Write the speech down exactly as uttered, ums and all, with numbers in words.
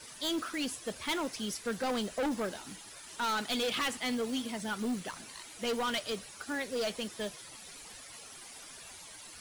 increased the penalties for going over them, um, and it has, and the league has not moved on that. They want to. It currently, I think the